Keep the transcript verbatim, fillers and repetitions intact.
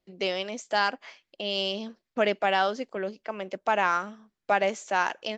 deben estar eh, preparados psicológicamente para, para estar en